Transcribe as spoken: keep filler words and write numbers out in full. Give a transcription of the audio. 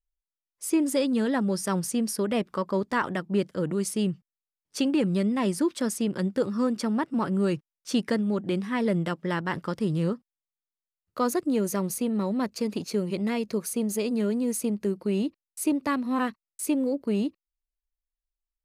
Sim dễ nhớ là một dòng sim số đẹp có cấu tạo đặc biệt ở đuôi sim. Chính điểm nhấn này giúp cho sim ấn tượng hơn trong mắt mọi người, chỉ cần một đến hai lần đọc là bạn có thể nhớ. Có rất nhiều dòng sim máu mặt trên thị trường hiện nay thuộc sim dễ nhớ như sim tứ quý, sim tam hoa, sim ngũ quý.